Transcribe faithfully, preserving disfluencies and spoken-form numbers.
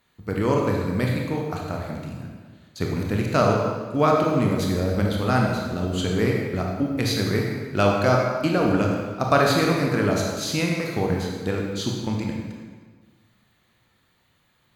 superior desde México hasta Argentina. Según este listado, cuatro universidades venezolanas, la U C B, la U S B, la U C A P y la U L A, aparecieron entre las cien mejores del subcontinente.